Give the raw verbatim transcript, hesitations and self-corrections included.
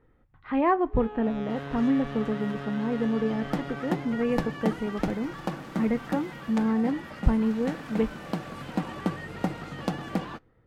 ஹயாவை பொறுத்தளவில் தமிழில் சொல்கிறதுன்னு சொன்னால் இதனுடைய அர்த்தத்துக்கு நிறைய சொற்கள் தேவைப்படும். அடக்கம், நாணம், பணிவு, வெற்றி